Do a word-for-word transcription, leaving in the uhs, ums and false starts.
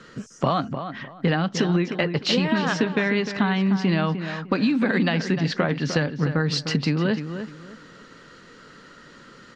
fun, fun, you know, to look at achievements of various kinds, you know, what you very nicely described as a reverse to-do list.